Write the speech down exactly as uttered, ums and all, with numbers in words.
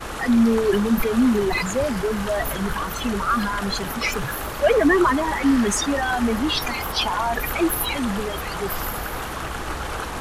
أنه المنتمين للأحزاب والمتعاطفين معها ما شاركوش فيها، وإنما معناها أن المسيرة ما هيش تحت شعار أي حزب من الأحزاب.